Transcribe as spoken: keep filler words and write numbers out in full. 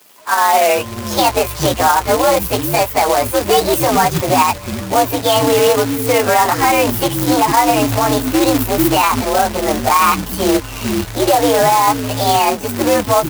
our campus kickoff, and what a success that was. So thank you so much for that. Once again, we were able to serve around one hundred sixteen, one hundred twenty students and staff and welcome them back to U W F, and just a group of